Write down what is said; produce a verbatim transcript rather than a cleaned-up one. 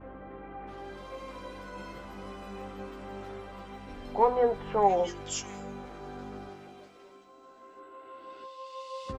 Коммент-шоу.